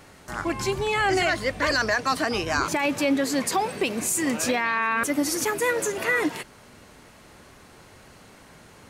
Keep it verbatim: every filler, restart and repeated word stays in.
我惊讶呢！是配两边高层女啊。下一间就是葱饼世家，这个就是像这样子，你看。